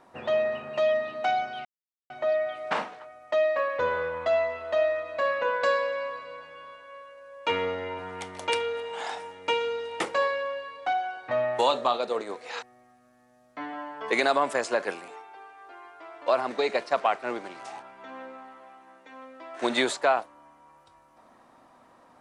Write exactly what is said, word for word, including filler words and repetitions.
बहुत भागा दौड़ी हो गया, लेकिन अब हम फैसला कर लिए और हमको एक अच्छा पार्टनर भी मिल गया। पूंजी उसका,